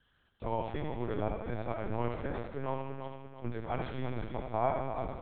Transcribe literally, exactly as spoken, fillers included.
Daraufhin wurde das Messer erneut festgenommen und im anschließenden Verfahren